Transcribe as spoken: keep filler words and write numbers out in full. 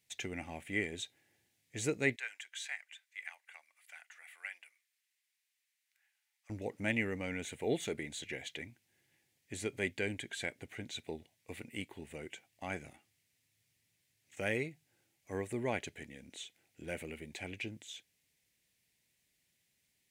two and a half years is that they don't accept the outcome of that referendum. And what many Remoaners have also been suggesting is that they don't accept the principle of an equal vote either. They are of the right opinions, level of intelligence,